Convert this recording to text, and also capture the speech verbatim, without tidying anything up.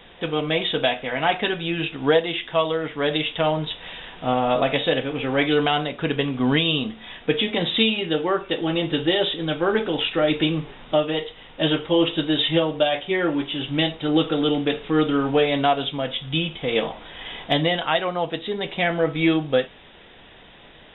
a mesa back there. And I could have used reddish colors, reddish tones. Uh, like I said, if it was a regular mountain, it could have been green. But you can see the work that went into this in the vertical striping of it, as opposed to this hill back here, which is meant to look a little bit further away and not as much detail. And then, I don't know if it's in the camera view, but